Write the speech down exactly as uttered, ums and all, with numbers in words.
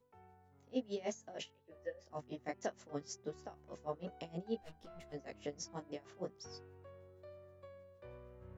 A B S urged users of infected phones to stop performing any banking transactions on their phones.